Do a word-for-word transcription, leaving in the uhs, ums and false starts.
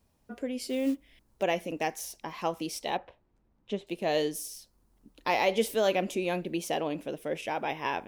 pretty soon, but I think that's a healthy step just because I, I just feel like I'm too young to be settling for the first job I have.